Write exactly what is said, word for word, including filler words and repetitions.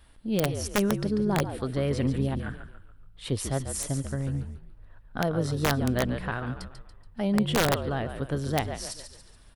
Yes, they were delightful days in Vienna, she said, simpering. I was young then, Count. I enjoyed life with a zest.